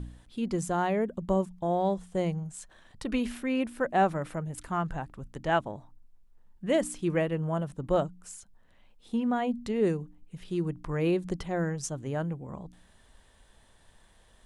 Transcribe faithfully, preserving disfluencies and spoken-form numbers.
He desired, above all things, to be freed forever from his compact with the devil. This he read in one of the books. He might do if he would brave the terrors of the underworld.